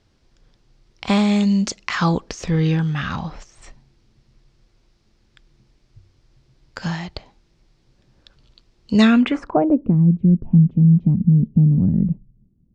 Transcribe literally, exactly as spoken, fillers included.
and out through your mouth. Good. Now I'm just going to guide your attention gently inward